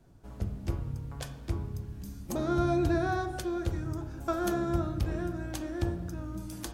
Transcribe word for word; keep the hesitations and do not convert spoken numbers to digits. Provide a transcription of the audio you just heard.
My love for you, I'll never let go.